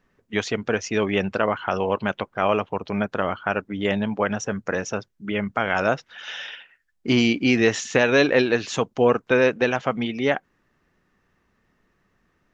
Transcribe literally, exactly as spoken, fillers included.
Yo siempre he sido bien trabajador, me ha tocado la fortuna de trabajar bien en buenas empresas, bien pagadas y, y de ser el, el- el soporte de, de la familia